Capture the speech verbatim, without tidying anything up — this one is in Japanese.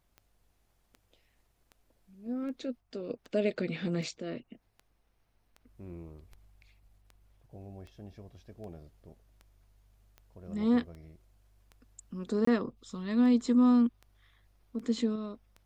これはちょっと誰かに話したい。うん。今後も一緒に仕事していこうね、ずっと。これが残るね。限り。本当だよ。それが一番私は